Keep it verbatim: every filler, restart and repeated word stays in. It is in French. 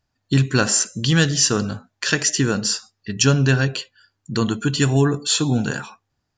Il place Guy Madison, Craig Stevens et John Derek dans de petits rôles secondaires.